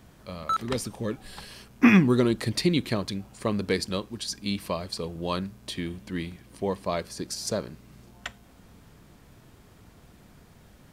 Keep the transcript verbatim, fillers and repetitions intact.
uh, for the rest of the chord, we're going to continue counting from the bass note, which is E five. So one, two, three, four, five, six, seven.